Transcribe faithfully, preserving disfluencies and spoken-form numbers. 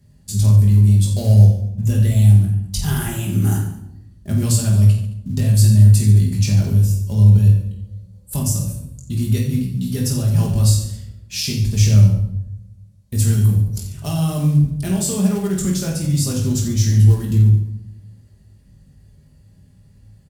and talk video games all the damn time. And we also have like devs in there too that you can chat with a little bit. Fun stuff. You can get you, you get to like help us shape the show. It's really cool. Um, and also head over to twitch dot t v slash dual screen streams where we do